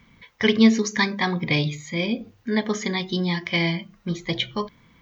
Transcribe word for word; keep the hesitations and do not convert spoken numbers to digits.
Klidně zůstaň tam, kde jsi, nebo si najdi nějaké místečko,